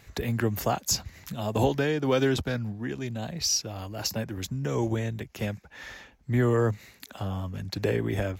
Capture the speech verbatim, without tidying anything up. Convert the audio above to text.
to Ingram Flats. Uh, the whole day, the weather has been really nice. Uh, last night there was no wind at Camp Muir, um, and today we have